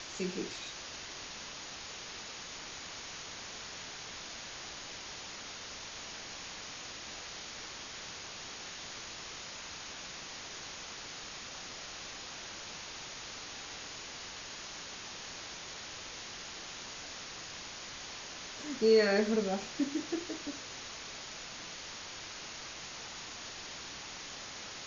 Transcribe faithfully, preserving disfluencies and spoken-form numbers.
seguir. Yeah, é verdade.